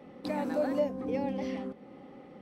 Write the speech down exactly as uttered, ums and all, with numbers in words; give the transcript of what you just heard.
Gel böyle.